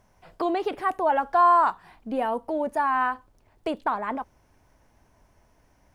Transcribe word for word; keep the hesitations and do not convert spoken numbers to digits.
กูไม่คิดค่าตัวแล้วก็เดี๋ยวกูจะติดต่อร้านดอก